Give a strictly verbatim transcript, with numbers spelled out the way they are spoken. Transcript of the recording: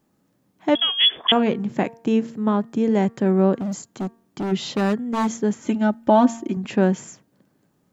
Having a strong and effective multilateral institution is in Singapore's interest.